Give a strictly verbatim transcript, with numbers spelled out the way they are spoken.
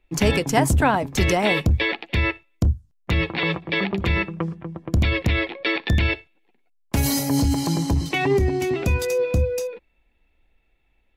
Take a test drive today.